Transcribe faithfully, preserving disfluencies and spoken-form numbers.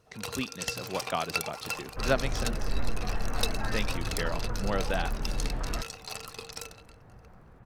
completeness of what God is about to do. Does that make sense? Thank you, Carol. More of that.